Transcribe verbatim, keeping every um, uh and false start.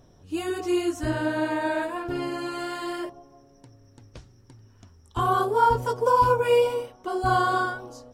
You deserve it. All of the glory belongs